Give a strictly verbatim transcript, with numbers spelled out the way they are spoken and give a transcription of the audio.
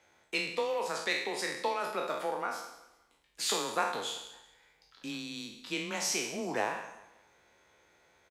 en todos los aspectos, en todas las plataformas, son los datos. Y quién me asegura